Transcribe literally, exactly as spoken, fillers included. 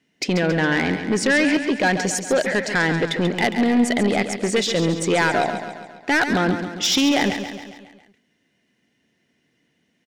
nineteen oh nine, Missouri had begun to split her time between Edmonds and the Exposition in Seattle. That month, she and